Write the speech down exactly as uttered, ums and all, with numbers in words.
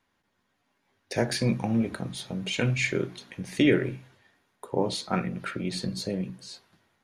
Taxing only consumption should, in theory, cause an increase in savings.